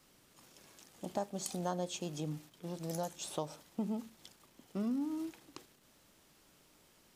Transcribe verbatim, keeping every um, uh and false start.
Вот так мы с ним на ночь едим. Уже двенадцать часов.